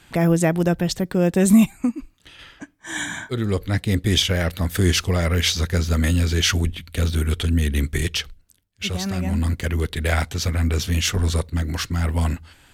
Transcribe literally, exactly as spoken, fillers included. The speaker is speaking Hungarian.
kell hozzá Budapestre költözni. Örülök neki, én Pécsre jártam főiskolára, és ez a kezdeményezés úgy kezdődött, hogy Made in Pécs. És igen, aztán igen. onnan került ide át ez a rendezvénysorozat, meg most már van